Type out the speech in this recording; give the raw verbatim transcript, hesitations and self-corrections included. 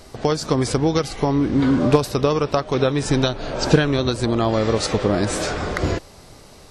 Poljskom i sa Bugarskom dosta dobro, tako da mislim da spremni odlazimo na ovo evropsko prvenstvo.